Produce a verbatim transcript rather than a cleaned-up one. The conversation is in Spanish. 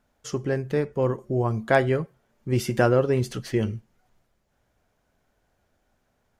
Suplente por Huancayo, visitador de instrucción.